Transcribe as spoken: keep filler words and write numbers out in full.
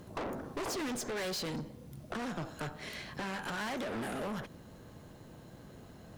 What's your inspiration? Oh, uh, I don't know.